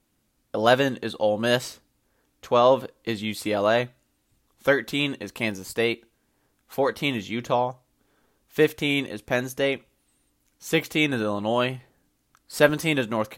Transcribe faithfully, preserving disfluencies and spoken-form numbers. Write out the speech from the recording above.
eleven is Ole Miss. twelve is U C L A. thirteen is Kansas State. fourteen is Utah. fifteen is Penn State. sixteen is Illinois. seventeen is North